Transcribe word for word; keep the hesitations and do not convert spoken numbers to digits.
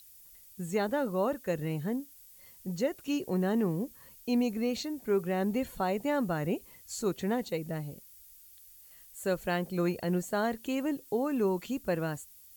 ਜ਼ਿਆਦਾ ਗੌਰ ਕਰ ਰਹੇ ਹਨ, ਜਦ ਕਿ ਉਹਨਾਂ ਨੂੰ ਇਮੀਗ੍ਰੇਸ਼ਨ ਪ੍ਰੋਗਰਾਮ ਦੇ ਫਾਇਦਿਆਂ ਬਾਰੇ ਸੋਚਣਾ ਚਾਹੀਦਾ ਹੈ। ਸਰ ਫਰੈਂਕ ਲੋਈ ਅਨੁਸਾਰ ਕੇਵਲ ਉਹ ਲੋਕ ਹੀ ਪ੍ਰਵਾਸ